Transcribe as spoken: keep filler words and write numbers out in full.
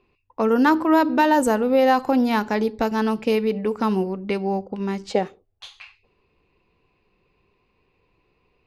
Olunaku lwa bbalaza lubeerako nnyo akalippagano k'ebidduka mu budde bw'okumakya.